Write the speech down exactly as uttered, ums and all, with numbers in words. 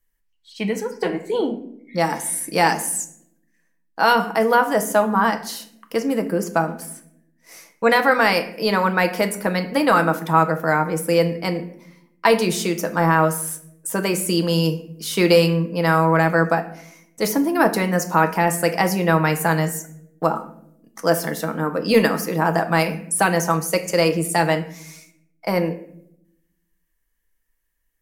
she deserves to be seen. Yes, yes. Oh, I love this so much. Gives me the goosebumps. Whenever my, you know, when my kids come in, they know I'm a photographer, obviously, and, and I do shoots at my house, so they see me shooting, you know, or whatever. But there's something about doing this podcast. Like, as you know, my son is, well, listeners don't know, but you know, Sudha, that my son is home sick today. He's seven. And